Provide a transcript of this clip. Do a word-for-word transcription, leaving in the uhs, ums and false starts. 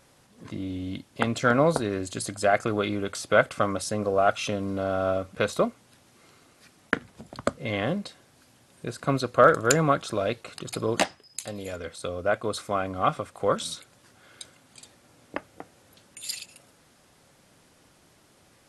The internals is just exactly what you'd expect from a single action uh, pistol, and this comes apart very much like just about any other. So that goes flying off, of course.